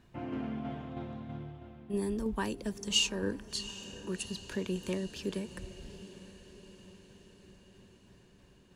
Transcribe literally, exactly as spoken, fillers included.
And then the white of the shirt, which was pretty therapeutic.